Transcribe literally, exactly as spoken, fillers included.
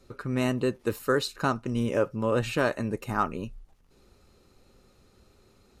commanded the first company of militia in the county.